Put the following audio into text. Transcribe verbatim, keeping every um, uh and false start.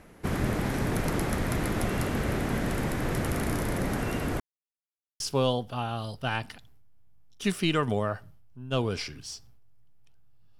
This will pile back two feet or more, no issues.